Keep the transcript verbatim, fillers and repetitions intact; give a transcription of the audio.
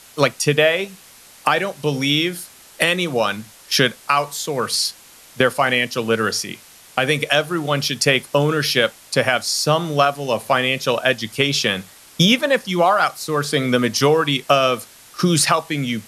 like today, I don't believe anyone should outsource their financial literacy. I think everyone should take ownership to have some level of financial education, even if you are outsourcing the majority of who's helping you